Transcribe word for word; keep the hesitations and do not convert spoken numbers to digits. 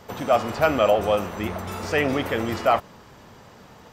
The two thousand ten medal was the same weekend we stopped